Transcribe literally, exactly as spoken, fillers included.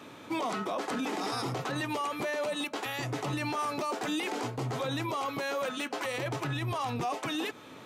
Mango flip, pulli mame wali pe, pulli mango flip, pulli mame wali pe, pulli mango flip.